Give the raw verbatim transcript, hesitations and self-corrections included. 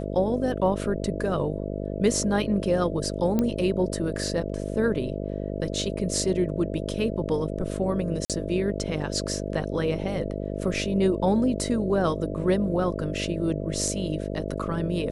all that offered to go, Miss Nightingale was only able to accept thirty that she considered would be capable of performing the severe tasks that lay ahead, for she knew only too well the grim welcome she would receive at the Crimea.